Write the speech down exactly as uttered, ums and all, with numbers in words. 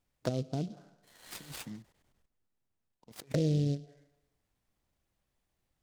tal, sabe? Sim, sim. Com certeza. É,